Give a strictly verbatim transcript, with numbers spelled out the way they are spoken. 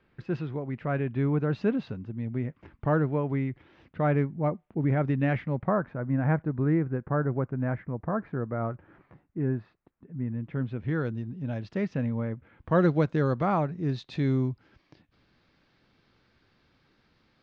This is what we try to do with our citizens. I mean, we part of what we try to what we have the national parks. I mean, I have to believe that part of what the national parks are about is, I mean, in terms of here in the United States anyway, part of what they're about is to